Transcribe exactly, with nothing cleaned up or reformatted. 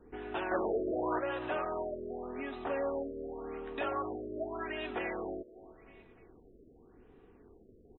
I don't wanna know you still don't want it now.